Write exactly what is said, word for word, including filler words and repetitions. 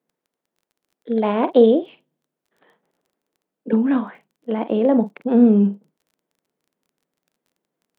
Lá é. Đúng rồi, lá é là một ừm.